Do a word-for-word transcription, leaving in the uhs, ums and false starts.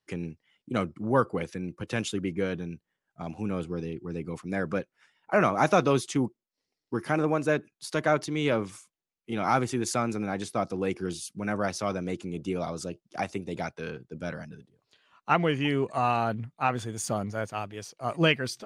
can, you know, work with and potentially be good. And um, who knows where they where they go from there. But I don't know. I thought those two were kind of the ones that stuck out to me of, you know, obviously the Suns. And then I just thought the Lakers, whenever I saw them making a deal, I was like, I think they got the the better end of the deal. I'm with you on obviously the Suns. That's obvious. Uh, Lakers.